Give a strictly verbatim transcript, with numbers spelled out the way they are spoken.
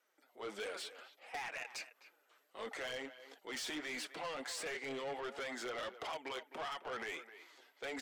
with this. Had it. Okay? We see these punks taking over things that are public property. Things